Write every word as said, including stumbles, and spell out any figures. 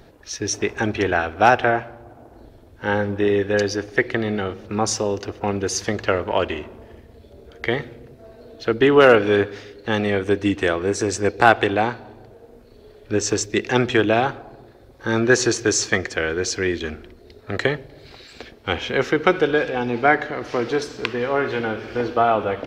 This is the ampulla vater, and the, there is a thickening of muscle to form the sphincter of Oddi. Okay? So beware of the any of the detail. This is the papilla, this is the ampulla, and this is the sphincter, this region. Okay? If we put the yani back for just the origin of this bile duct,